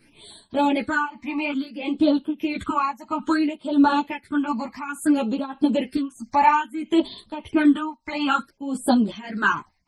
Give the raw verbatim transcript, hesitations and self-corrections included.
र Nepal premier लिग NPL क्रिकेटको आजको पहिलो खेलमा काठमाडौँ गोर्खासँग विराटनगर किङ्स पराजित, काठमाडौँ प्ले अफको संघारमा।